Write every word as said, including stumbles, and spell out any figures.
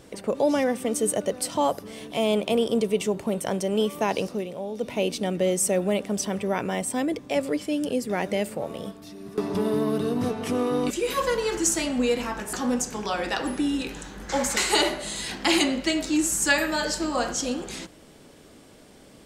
To put all my references at the top and any individual points underneath that, including all the page numbers, so when it comes time to write my assignment, everything is right there for me. If you have any of the same weird habits, comments below, that would be awesome. And thank you so much for watching.